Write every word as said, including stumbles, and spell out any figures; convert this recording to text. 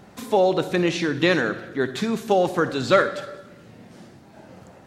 Full to finish your dinner. You're too full for dessert.